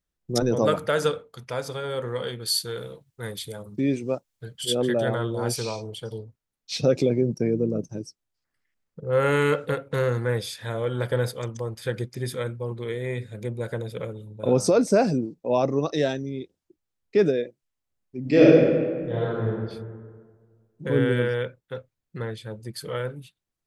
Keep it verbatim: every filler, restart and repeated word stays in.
ماني والله طبعا. كنت عايز أ- كنت عايز اغير رأيي بس آه، ماشي يا عم. مفيش بقى. ش- يلا يا شكلنا عم اللي حاسب على ماشي. المشاريع. شكلك انت كده اللي هتحاسب. آه آه آه ماشي، هقول لك انا سؤال برضه. انت جبت لي سؤال برضه، ايه هجيب لك انا سؤال هو آه، السؤال سهل، هو على الرنا... يعني كده يعني. الجاب. يا عم ماشي. قول لي يلا. آه آه ماشي، هديك سؤال.